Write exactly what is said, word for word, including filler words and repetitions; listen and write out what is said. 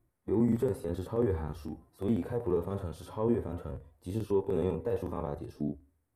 由于正弦是超越函数，所以开普勒方程是超越方程，即是说不能用代数方法解出。